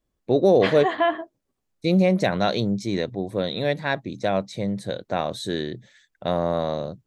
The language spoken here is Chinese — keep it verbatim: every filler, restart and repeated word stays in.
不过我会今天讲到印记的部分，因为它比较牵扯到是呃